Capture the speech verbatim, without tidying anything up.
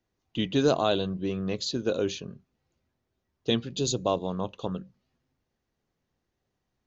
Due to the island being next to the ocean, temperatures above are not common.